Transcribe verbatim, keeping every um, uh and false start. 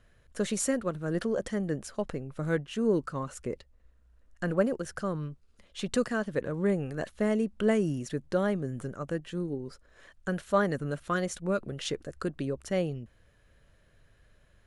So she sent one of her little attendants hopping for her jewel casket, and when it was come, she took out of it a ring that fairly blazed with diamonds and other jewels, and finer than the finest workmanship that could be obtained.